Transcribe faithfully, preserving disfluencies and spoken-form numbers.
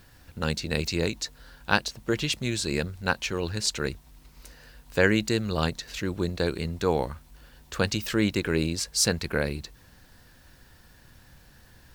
nineteen eighty-eight, at the British Museum, Natural History. Very dim light through window indoor, twenty-three degrees centigrade.